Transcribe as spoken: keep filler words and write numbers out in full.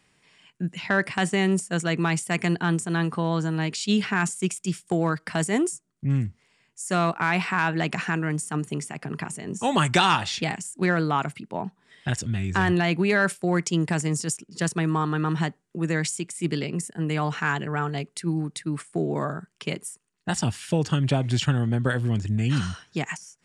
her cousins as like my second aunts and uncles. And like she has sixty-four cousins. Mm. So I have like a hundred and something second cousins. Oh my gosh. Yes. We are a lot of people. That's amazing. And like we are fourteen cousins, just just my mom. My mom had with her six siblings and they all had around like two to four kids. That's a full-time job just trying to remember everyone's name. Yes.